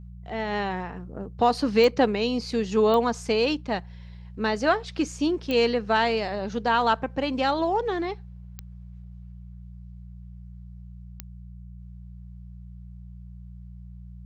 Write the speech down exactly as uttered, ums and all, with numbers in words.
É, posso ver também se o João aceita, mas eu acho que sim, que ele vai ajudar lá para prender a lona, né?